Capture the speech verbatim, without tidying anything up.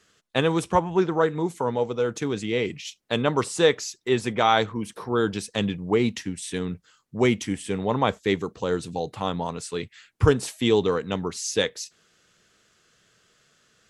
And it was probably the right move for him over there too, as he aged. And number six is a guy whose career just ended way too soon, way too soon. One of my favorite players of all time, honestly, Prince Fielder at number six.